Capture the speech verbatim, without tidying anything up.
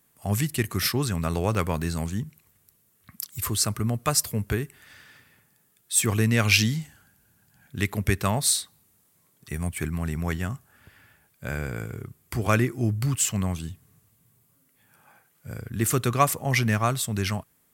envie de quelque chose, et on a le droit d'avoir des envies, il ne faut simplement pas se tromper sur l'énergie, les compétences, éventuellement les moyens, euh, pour aller au bout de son envie. Euh, les photographes, en général, sont des gens